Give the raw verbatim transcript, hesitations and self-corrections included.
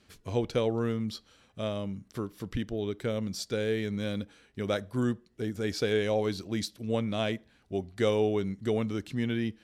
hotel rooms um, for, for people to come and stay. And then, you know, that group, they, they say they always at least one night will go and go into the community